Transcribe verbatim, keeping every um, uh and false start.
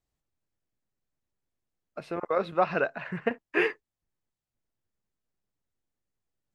عشان ما بقاش بحرق.